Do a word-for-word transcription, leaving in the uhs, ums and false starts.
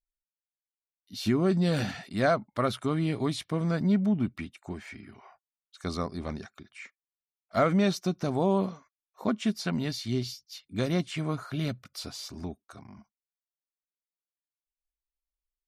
— Сегодня я, Прасковья Осиповна, не буду пить кофею, — сказал Иван Яковлевич. — А вместо того хочется мне съесть горячего хлебца с луком.